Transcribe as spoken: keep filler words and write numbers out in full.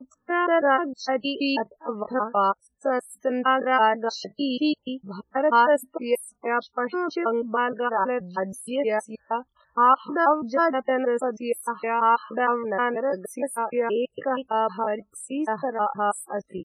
अस्ति।